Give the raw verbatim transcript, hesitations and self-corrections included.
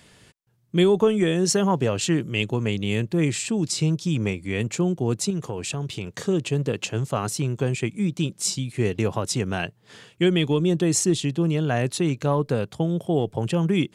美国官员三号表示，美国每年对数千亿美元中国进口商品课征的惩罚性关税预定七月六号届满。由于美国面对四十多年来最高的通货膨胀率，